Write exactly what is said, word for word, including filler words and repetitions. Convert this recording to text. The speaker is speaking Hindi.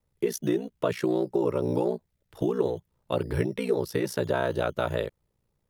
इस दिन पशुओं को रंगों, फूलों और घंटियों से सजाया जाता है।